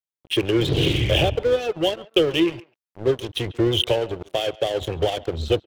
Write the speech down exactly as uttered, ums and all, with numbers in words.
News. It happened around one thirty. Emergency crews called to the five thousand block of Zip